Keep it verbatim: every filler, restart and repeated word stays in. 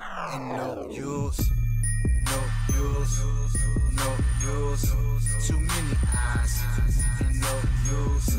And no use, no use, no use. Too many eyes. And no use.